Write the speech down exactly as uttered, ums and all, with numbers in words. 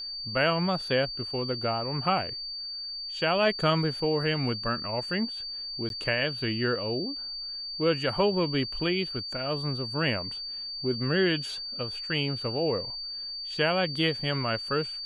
bow myself before the God on high. Shall I come before him with burnt offerings, with calves a year old? Will Jehovah be pleased with thousands of rams, with myriads of streams of oil? Shall I give him my first